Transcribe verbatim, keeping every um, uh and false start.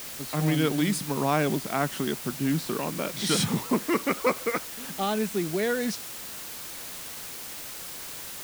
That's I mean, at least Mariah was actually a producer on that show. Honestly, where is